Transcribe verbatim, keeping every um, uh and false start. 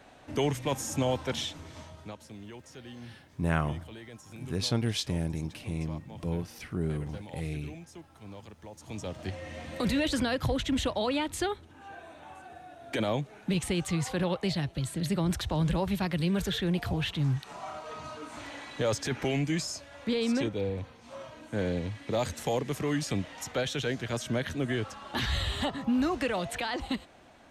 Now, this understanding came both through a... Und du hast das neue Kostüm schon angezogen? Genau. Wie sieht es aus? Verraten ist etwas. Wir sind ganz gespannt. Ravi wegen immer so schöne Kostüme. Ja, es sieht bunt aus. Wie immer. Es sieht äh, äh, recht farbenfroh aus. Und das Beste ist eigentlich, es schmeckt noch gut. Nur gerade, gell?